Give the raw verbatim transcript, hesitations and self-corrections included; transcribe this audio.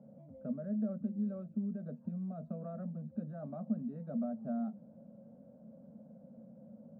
Kamar yadda watakila wasu daga cikin masu sauraron bin suka ji a makon da ya gabata,